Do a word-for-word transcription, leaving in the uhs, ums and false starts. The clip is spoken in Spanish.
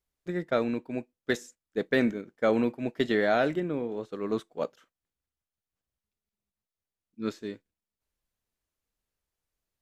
de que cada uno como, pues depende, cada uno como que lleve a alguien o, o solo los cuatro. No sé.